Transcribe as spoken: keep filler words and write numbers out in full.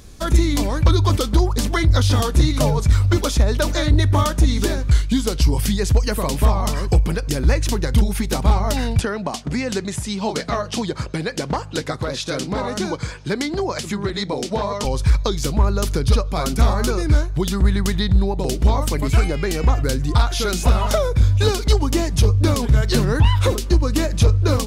All you got to do is bring a shorty, cause we will shell down any party. Yeah. Use a trophy, yes, but you're from far. Open up your legs, put your two feet apart. Mm. Turn back, real, let me see how it hurt. Show you, bend at your back like a question mark. You, let me know if you really about war, cause eyes of my love to jump and turn. Look, what you really, really know about war? When you swing your bang back, well, the action start. Look, you will get jumped down. You heard? You will get jumped down.